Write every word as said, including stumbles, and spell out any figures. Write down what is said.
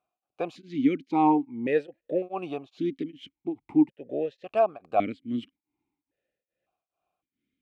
تٔمۍ سٕنٛزِ یٔڈ ژاو میٚژ کوٗن ییٚمہِ سۭتۍ تٔمِس پھُٹ تہٕ گوٚو سٮ۪ٹھاہ مٮ۪قدارس منٛز